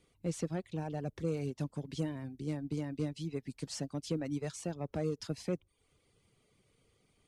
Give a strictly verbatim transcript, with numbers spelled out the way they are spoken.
Et c'est vrai que là, là la plaie est encore bien, bien, bien, bien vive et puis que le cinquantième anniversaire va pas être fait